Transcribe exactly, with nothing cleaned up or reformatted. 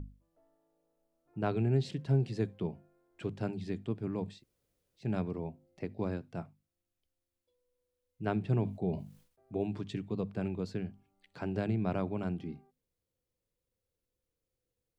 나그네는 싫단 기색도 좋단 기색도 별로 없이 신압으로 대꾸하였다. 남편 없고 몸 붙일 곳 없다는 것을 간단히 말하고 난 뒤